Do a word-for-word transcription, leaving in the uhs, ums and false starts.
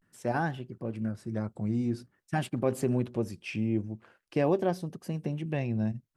Você acha que pode me auxiliar com isso? Você acha que pode ser muito positivo? Que é outro assunto que você entende bem, né?